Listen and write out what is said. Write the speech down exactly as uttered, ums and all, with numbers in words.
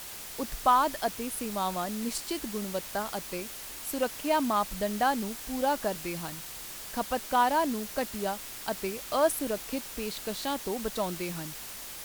ਉਤਪਾਦ ਅਤੇ ਸੇਵਾਵਾਂ ਨਿਸ਼ਚਿਤ ਗੁਣਵੱਤਾ ਅਤੇ ਸੁਰੱਖਿਆ ਮਾਪਦੰਡਾਂ ਨੂੰ ਪੂਰਾ ਕਰਦੇ ਹਨ, ਖਪਤਕਾਰਾਂ ਨੂੰ ਘਟੀਆ ਅਤੇ ਅਸੁਰੱਖਿਅਤ ਪੇਸ਼ਕਸ਼ਾਂ ਤੋਂ ਬਚਾਉਂਦੇ ਹਨ।